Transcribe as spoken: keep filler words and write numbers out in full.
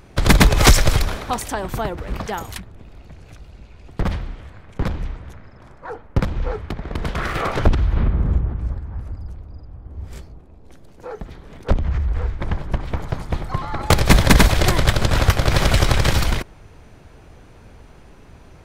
Hostile firebreak down.